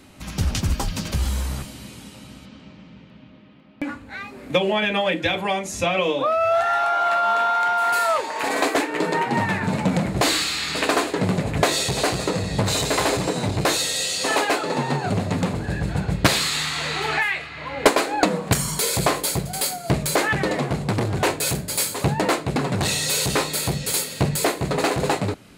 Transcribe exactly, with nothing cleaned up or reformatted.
The one and only Devron Settle.